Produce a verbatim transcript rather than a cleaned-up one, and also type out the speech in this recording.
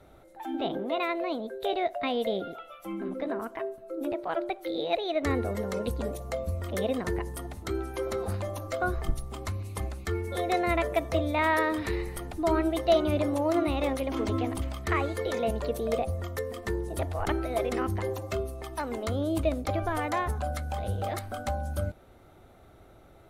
ഇതെങ്ങനെയാണെന്ന് എനിക്കൊരു ഐഡിയ ഇല്ല. നമുക്ക് നോക്കാം. ഇതിൻ്റെ പുറത്ത് കയറിയിരുന്നാന്ന് തോന്നുന്നു ഓടിക്കുന്നത്. കയറി നോക്കാം. ഇത് നടക്കത്തില്ല. ബോൺവിറ്റ ഇനി ഒരു മൂന്ന് നേരമെങ്കിലും കുടിക്കണം. ഹൈറ്റ് ഇല്ല എനിക്ക് തീരെ. ഇതിൻ്റെ പുറത്ത് കയറി നോക്കാം. അമ്മേ, ഇതെന്തൊരു പാടാ. അയ്യോ,